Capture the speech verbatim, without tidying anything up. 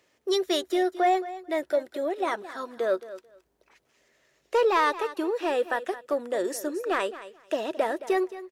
Nhưng vì chưa quen nên công chúa làm không được. Thế là các chú hề và các cung nữ xúm lại, kẻ đỡ chân,